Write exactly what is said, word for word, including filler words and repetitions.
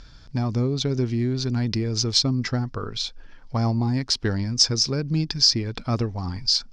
Now those are the views and ideas of some trappers, while my experience has led me to see it otherwise.